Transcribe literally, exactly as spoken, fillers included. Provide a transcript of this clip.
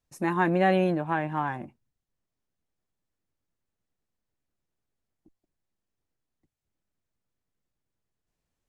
ですね。はい。南インド。はいはい。